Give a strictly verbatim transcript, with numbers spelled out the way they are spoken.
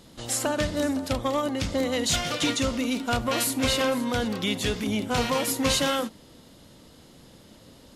سر امتحان عشق گیج و بی حواس میشم، من گیج و بی حواس میشم.